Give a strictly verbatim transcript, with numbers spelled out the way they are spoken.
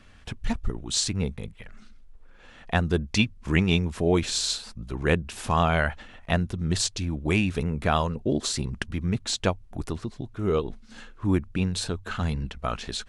Pepper was singing again, and the deep ringing voice, the red fire, and the misty waving gown all seemed to be mixed up with the little girl who had been so kind about his